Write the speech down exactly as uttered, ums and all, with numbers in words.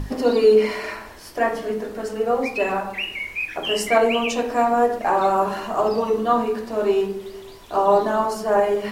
ktorí stratili trpezlivosť a, a prestali ho očakávať, a, ale boli mnohí, ktorí o, naozaj